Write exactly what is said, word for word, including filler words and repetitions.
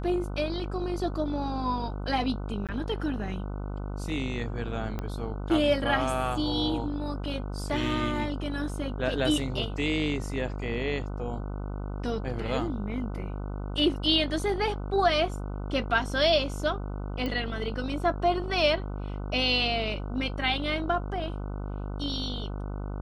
él comenzó como la víctima, ¿no te acordáis? Sí, es verdad, empezó que el racismo, que tal, sí. que no sé la, qué. Las y, injusticias, eh, que esto. Totalmente. Y, y entonces después que pasó eso, el Real Madrid comienza a perder, eh, me traen a Mbappé y